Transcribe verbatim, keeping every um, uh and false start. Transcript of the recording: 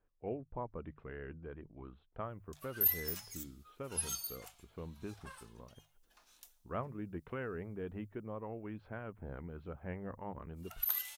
Old Papa declared that it was time for Featherhead to settle himself to some business in life, roundly declaring that he could not always have him as a hanger-on in the